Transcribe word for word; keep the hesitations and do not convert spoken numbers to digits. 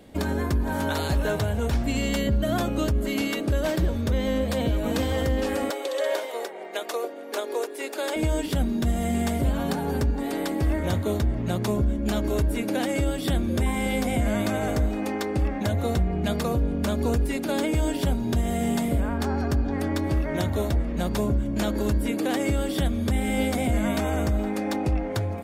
Nako, nako, nako, tika yo jamais.